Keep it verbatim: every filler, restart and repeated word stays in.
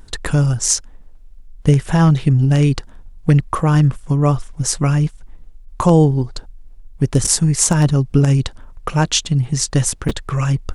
to curse. They found him laid, when crime for wrath was rife, cold, with the suicidal blade clutched in his desperate gripe.